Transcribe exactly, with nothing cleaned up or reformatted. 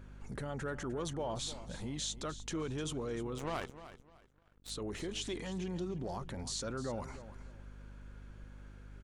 The contractor was boss, and he stuck to it his way was right. So we hitched the engine to the block and set her going.